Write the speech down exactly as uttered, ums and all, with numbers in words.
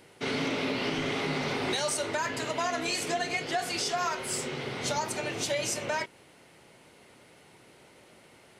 Nelson back to the bottom. He's going to get Jesse Schatz. Schatz going to chase him back.